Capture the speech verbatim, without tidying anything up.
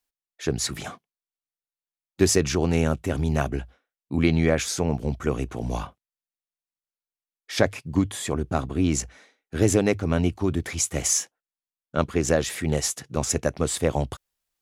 Je me souviens. De cette journée interminable où les nuages sombres ont pleuré pour moi. Chaque goutte sur le pare-brise résonnait comme un écho de tristesse, un présage funeste dans cette atmosphère empreinte